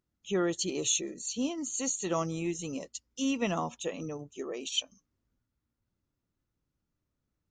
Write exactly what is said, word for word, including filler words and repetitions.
security issues, he insisted on using it even after inauguration.